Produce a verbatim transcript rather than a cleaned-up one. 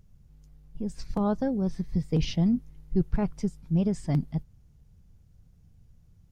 His father was a physician who practiced medicine at